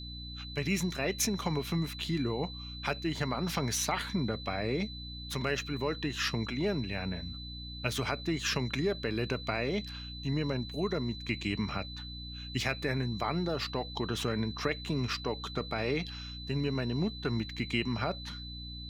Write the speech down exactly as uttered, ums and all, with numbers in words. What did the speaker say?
Bei diesen dreizehn Komma fünf Kilo hatte ich am Anfang Sachen dabei, zum Beispiel wollte ich jonglieren lernen. Also hatte ich Jonglierbälle dabei, die mir mein Bruder mitgegeben hat. Ich hatte einen Wanderstock oder so einen Trekkingstock dabei, den mir meine Mutter mitgegeben hat.